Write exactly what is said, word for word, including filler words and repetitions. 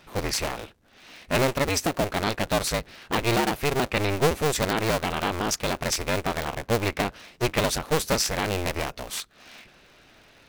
judicial. En entrevista con Canal catorce, Aguilar afirma que ningún funcionario ganará más que la presidenta de la República y que los ajustes serán inmediatos.